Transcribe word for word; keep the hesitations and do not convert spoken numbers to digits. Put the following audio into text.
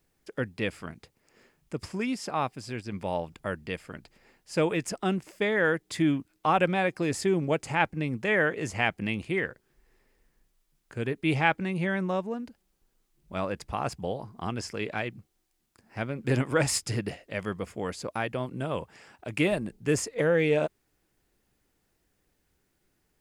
are different. The police officers involved are different. So it's unfair to automatically assume what's happening there is happening here. Could it be happening here in Loveland? Well, it's possible. Honestly, I haven't been arrested ever before, so I don't know. Again, this area